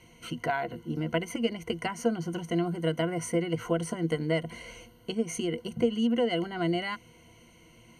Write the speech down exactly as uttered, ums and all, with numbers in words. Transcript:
Y me parece que en este caso nosotros tenemos que tratar de hacer el esfuerzo de entender. Es decir, este libro de alguna manera